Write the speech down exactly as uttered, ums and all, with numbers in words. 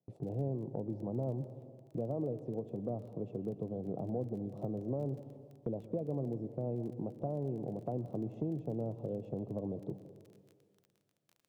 לפניהם או בזמנם, גרם ליצירות של באך ושל בטהובן לעמוד במבחן הזמן ולהשפיע גם על מוזיקאים מאתיים או מאתיים וחמישים שנה אחרי שהם כבר מתו.